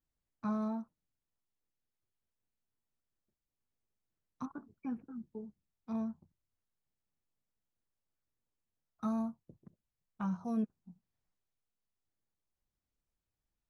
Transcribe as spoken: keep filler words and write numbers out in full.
哦哦，电饭锅。嗯嗯，然后呢？